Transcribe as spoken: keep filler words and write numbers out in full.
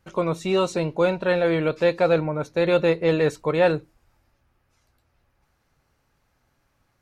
conocido se encuentra en la biblioteca del monasterio de El Escorial.